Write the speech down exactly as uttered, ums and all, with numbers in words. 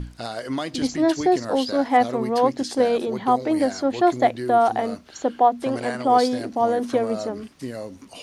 Uh, it might just Businesses be tweaking our also staff. have a role to play in helping the social sector and supporting employee volunteerism. Um, you know,